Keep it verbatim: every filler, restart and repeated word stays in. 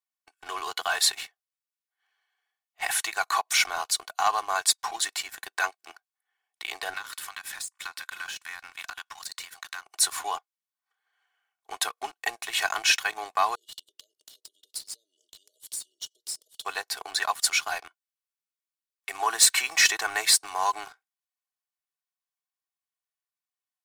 null Uhr dreißig. Heftiger Kopfschmerz und abermals positive Gedanken, die in der Nacht von der Festplatte gelöscht werden, wie alle positiven Gedanken zuvor. Unter unendlicher Anstrengung baue ich die Gedankenkette wieder zusammen und gehe auf Zehenspitzen auf Toilette, um sie aufzuschreiben. Im Moleskine steht am nächsten Morgen: